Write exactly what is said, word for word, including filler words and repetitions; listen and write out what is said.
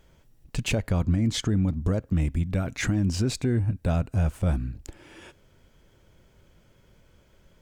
to check out mainstream with brett maybe dot transistor dot f m.